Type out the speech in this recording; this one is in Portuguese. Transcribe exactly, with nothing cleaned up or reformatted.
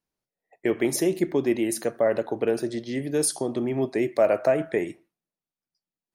Eu pensei que poderia escapar da cobrança de dívidas quando me mudei para Taipei.